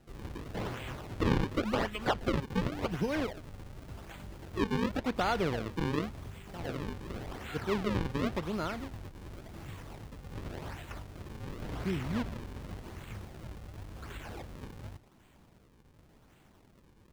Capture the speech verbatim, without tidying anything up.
Coitado, velho. Depois do tempo, do nada. Que isso?